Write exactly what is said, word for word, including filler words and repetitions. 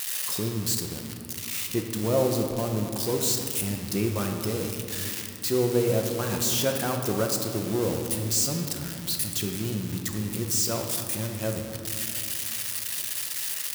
clings to them. It dwells upon them closely and day by day, till they at last shut out the rest of the world and sometimes intervene between itself and heaven.